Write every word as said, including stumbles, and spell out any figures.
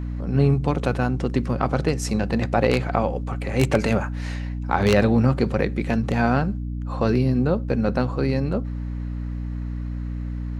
No importa tanto tipo, aparte si no tenés pareja, o porque ahí está el tema. Había algunos que por ahí picanteaban, jodiendo, pero no tan jodiendo.